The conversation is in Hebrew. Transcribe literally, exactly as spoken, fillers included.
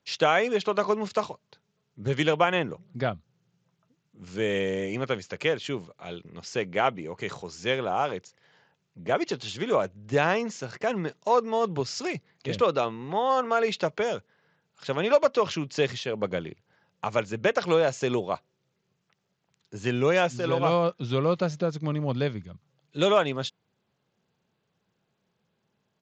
שתיים, יש לו דקות מובטחות. ווילרבן אין לו. גם. ואם אתה מסתכל, שוב, על נושא גבי, אוקיי, חוזר לארץ, גבי צ'טשווילי הוא עדיין שחקן מאוד מאוד בוסרי. כן. יש לו עוד המון מה להשתפר. עכשיו, אני לא בטוח שהוא צריך להישאר בגליל, אבל זה בטח לא יעשה לו רע. זה לא יעשה זה לו לא, רע. זו לא אותה סיטואציה כמו נמרוד לוי גם. לא, לא, אני מש...